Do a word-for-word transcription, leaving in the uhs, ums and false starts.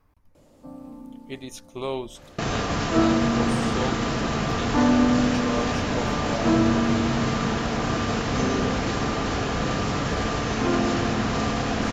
It is closed and was sold to the Church of God.